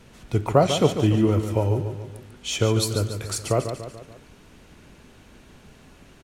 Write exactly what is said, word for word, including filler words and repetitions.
The crash of the U F O shows that extraterrestrials